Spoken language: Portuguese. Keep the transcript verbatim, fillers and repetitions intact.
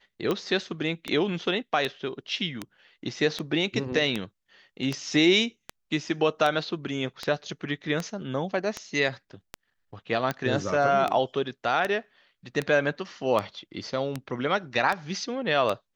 Eu sei a sobrinha, que- eu não sou nem pai, eu sou tio. E sei a sobrinha que Uhum. tenho. E sei que se botar minha sobrinha com certo tipo de criança, não vai dar certo. Porque ela é uma criança Exatamente. autoritária, de temperamento forte. Isso é um problema gravíssimo nela.